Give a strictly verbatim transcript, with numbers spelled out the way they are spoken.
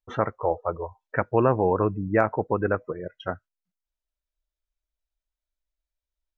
sarcofago, capolavoro di Jacopo della Quercia.